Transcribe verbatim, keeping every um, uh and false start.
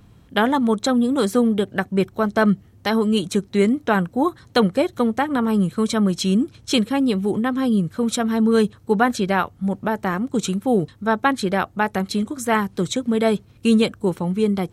Đó là một trong những nội dung được đặc biệt quan tâm tại hội nghị trực tuyến toàn quốc tổng kết công tác năm hai nghìn không trăm mười chín, triển khai nhiệm vụ năm hai nghìn không trăm hai mươi của Ban chỉ đạo một ba tám của Chính phủ và Ban chỉ đạo ba tám chín quốc gia tổ chức mới đây, ghi nhận của phóng viên Đài